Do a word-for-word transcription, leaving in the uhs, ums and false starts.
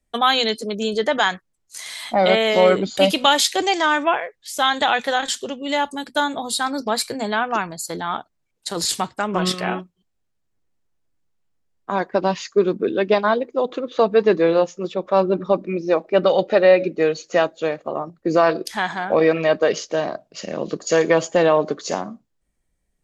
Zaman yönetimi deyince de ben. Evet, zor Ee, bir şey. Peki başka neler var? Sen de arkadaş grubuyla yapmaktan hoşlandınız. Başka neler var mesela? Çalışmaktan başka. Hmm, arkadaş grubuyla. Genellikle oturup sohbet ediyoruz. Aslında çok fazla bir hobimiz yok. Ya da operaya gidiyoruz, tiyatroya falan. Güzel Hı hı. oyun ya da işte şey oldukça, gösteri oldukça.